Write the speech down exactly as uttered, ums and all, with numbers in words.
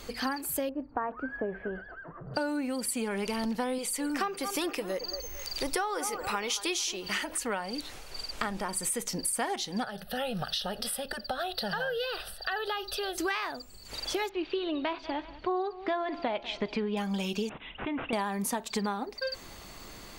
We can't say goodbye to Sophie. Oh, you'll see her again very soon. Come to think of it, the doll isn't punished, is she? That's right. And as assistant surgeon, I'd very much like to say goodbye to her. Oh, yes, I would like to as well. She must be feeling better. Paul, go and fetch the two young ladies, since they are in such demand.